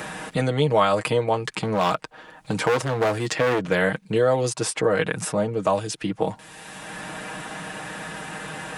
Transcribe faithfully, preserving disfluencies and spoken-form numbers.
In the meanwhile came one to King Lot, and told him while he tarried there, Nero was destroyed and slain with all his people.